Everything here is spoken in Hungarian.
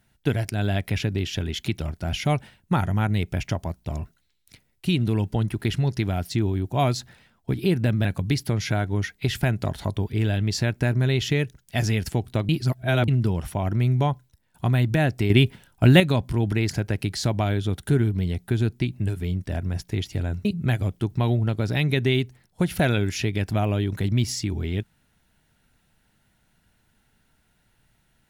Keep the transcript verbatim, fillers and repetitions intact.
Töretlen lelkesedéssel és kitartással, mára már népes csapattal. Kiinduló pontjuk és motivációjuk az, hogy érdembenek a biztonságos és fenntartható élelmiszertermelésért, ezért fogtak el a indoor farmingba, amely beltéri, a legapróbb részletekig szabályozott körülmények közötti növénytermesztést jelent. Mi megadtuk magunknak az engedélyt, hogy felelősséget vállaljunk egy misszióért,